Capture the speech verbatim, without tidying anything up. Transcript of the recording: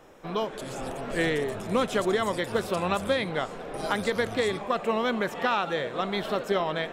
E noi ci auguriamo che questo non avvenga, anche perché il quattro novembre scade l'amministrazione.